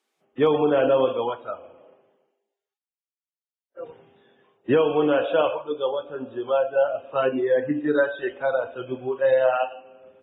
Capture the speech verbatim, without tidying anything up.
yau muna nawa ga wata yau muna sha hudu ga watan Jumada a Saniya, hijira shekara ta dubu ɗaya